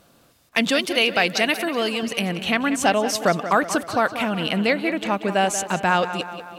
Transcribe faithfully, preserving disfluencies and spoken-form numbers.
I'm joined today by Jennifer Williams and Cameron Settles from Arts of Clark County, and they're here to talk with us about the